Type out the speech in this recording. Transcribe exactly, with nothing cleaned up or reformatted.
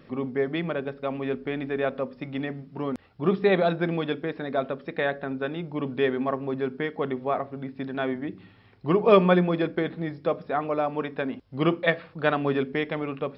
groupe B bi Madagascar moo jël P, Nigeria topp si Guinée, Burundi. Groupe C bi Algérie moo jël P, Sénégal topp si Kenya ak Tanzanie. Groupe D bi Maroc moo jël P, Côte d'Ivoire, Afrique du Sud, Namibie. Groupe E Mali moo jël P, Tunisie topp si Angola, Mauritanie. Groupe F Ghana moo jël P, Cameroun topp